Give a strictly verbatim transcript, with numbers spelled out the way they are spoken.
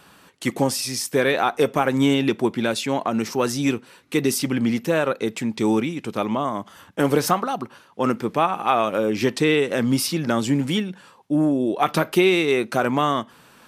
qui consisterait à épargner les populations, à ne choisir que des cibles militaires, est une théorie totalement invraisemblable. On ne peut pas euh, jeter un missile dans une ville ou attaquer carrément